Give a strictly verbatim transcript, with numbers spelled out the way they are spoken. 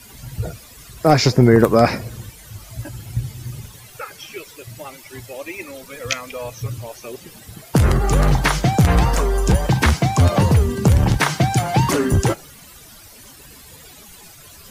That's just the moon up there. That's just a planetary body in orbit around our, our solar system.